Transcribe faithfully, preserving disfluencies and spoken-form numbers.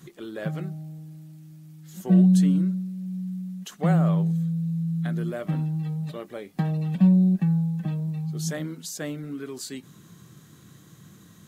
eleven, fourteen, twelve, and eleven. So I play. So same same little sequence.